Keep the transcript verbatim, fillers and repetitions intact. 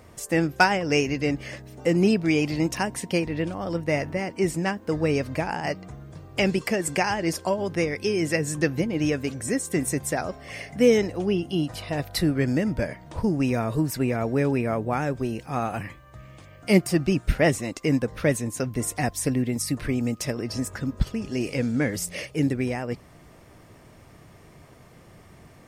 and violated and inebriated, intoxicated, and all of that. That is not the way of God. And because God is all there is as the divinity of existence itself, then we each have to remember who we are, whose we are, where we are, why we are, and to be present in the presence of this absolute and supreme intelligence, completely immersed in the reality